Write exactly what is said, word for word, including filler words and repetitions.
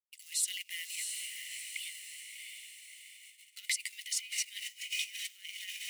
Poissa lepääviä vuorenlehtiä. kaksikymmentäseitsemän vuotias rouva elää